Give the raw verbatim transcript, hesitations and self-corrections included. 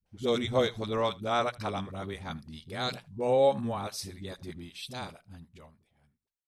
گزاری‌های خود را در قلمرو همدیگر با موثریت بیشتر انجام دهند.